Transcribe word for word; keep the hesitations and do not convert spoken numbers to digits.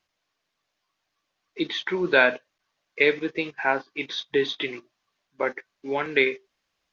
It's true that everything has its destiny, but one day